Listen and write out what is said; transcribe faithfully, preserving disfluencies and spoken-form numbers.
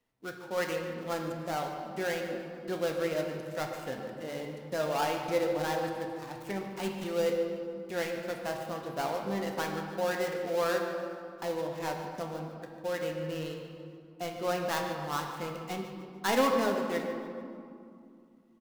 recording oneself during delivery of instruction. And so I did it when I was in the classroom. I do it during professional development if I'm recorded, or I will have someone recording me and going back and watching. And I don't know that there's